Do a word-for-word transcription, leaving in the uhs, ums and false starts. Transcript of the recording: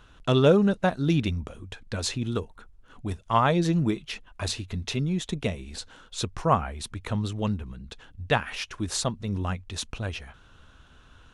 Alone at that leading boat does he look, with eyes in which, as he continues to gaze, surprise becomes wonderment, dashed with something like displeasure.